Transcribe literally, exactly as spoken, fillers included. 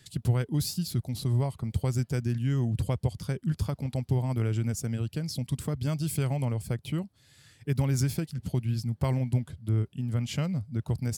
qui pourraient aussi se concevoir comme trois états des lieux ou trois portraits ultra contemporains de la jeunesse américaine, sont toutefois bien différents dans leur facture et dans les effets qu'ils produisent. Nous parlons donc de Invention de Courtney